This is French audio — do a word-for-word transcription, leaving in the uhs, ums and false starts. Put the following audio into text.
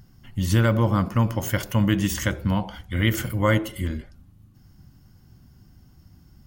Ils élaborent un plan pour faire tomber discrètement Griff Whitehill.